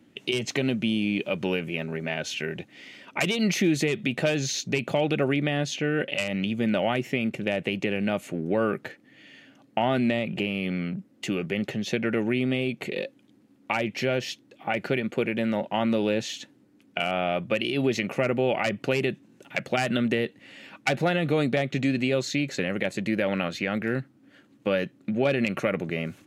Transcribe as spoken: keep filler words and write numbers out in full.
it's going to be Oblivion Remastered. I didn't choose it because they called it a remaster, and even though I think that they did enough work on that game to have been considered a remake, I just I couldn't put it in the on the list. Uh, but it was incredible. I played it. I platinumed it. I plan on going back to do the D L C because I never got to do that when I was younger. But what an incredible game.